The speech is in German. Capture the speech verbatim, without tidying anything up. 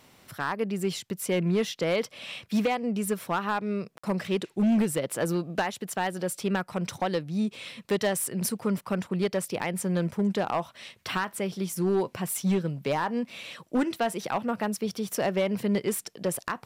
Frage, die sich speziell mir stellt. Wie werden diese Vorhaben konkret umgesetzt? Also beispielsweise das Thema Kontrolle. Wie wird das in Zukunft kontrolliert, dass die einzelnen Punkte auch tatsächlich so passieren werden? Und was ich auch noch ganz wichtig zu erwähnen finde, ist das Abkommen